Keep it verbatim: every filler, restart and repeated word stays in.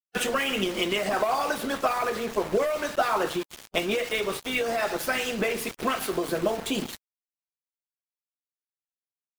Mediterranean, and they have all this mythology from world mythology, and yet they will still have the same basic principles and motifs.